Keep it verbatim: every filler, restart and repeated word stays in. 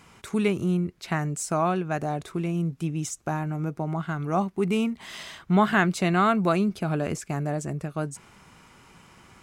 طول این چند سال و در طول این دویست برنامه با ما همراه بودین. ما همچنان با این که حالا اسکندر از انتقاد